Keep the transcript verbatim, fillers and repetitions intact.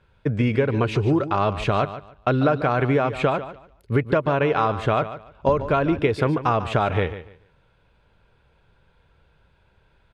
دیگر مشہور آبشار اللہ کاروی آبشار، وٹّاپارئی آبشار اور کالی کیسم آبشار ہیں۔